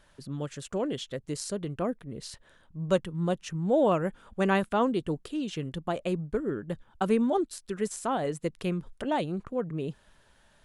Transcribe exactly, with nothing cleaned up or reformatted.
was much astonished at this sudden darkness, but much more when I found it occasioned by a bird of a monstrous size that came flying toward me.